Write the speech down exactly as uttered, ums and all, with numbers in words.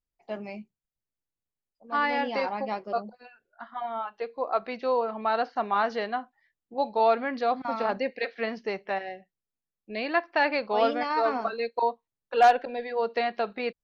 में समझ हाँ में यार नहीं आ रहा देखो, क्या करूं। अगर हाँ देखो, अभी जो हमारा समाज है ना, वो गवर्नमेंट जॉब को हाँ ज्यादा प्रेफरेंस देता है। नहीं लगता है कि वही गवर्नमेंट ना। जॉब वाले को क्लर्क में भी होते हैं तब भी